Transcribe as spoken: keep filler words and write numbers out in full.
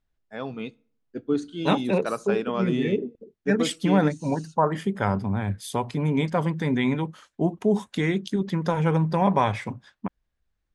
Realmente. Depois Não, que os se caras for saíram ali. ver, Depois eles que tinham um elenco muito eles. qualificado, né? Só que ninguém estava entendendo o porquê que o time estava jogando tão abaixo.